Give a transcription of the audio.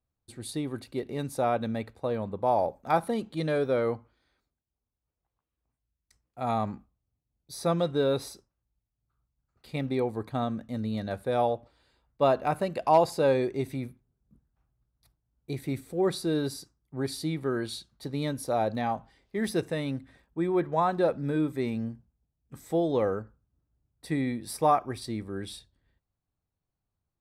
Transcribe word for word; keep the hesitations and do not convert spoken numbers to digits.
receiver to get inside and make a play on the ball. I think, you know, though, um, some of this can be overcome in the N F L, but I think also if he if he forces receivers to the inside. Now, here's the thing: we would wind up moving Fuller to slot receivers.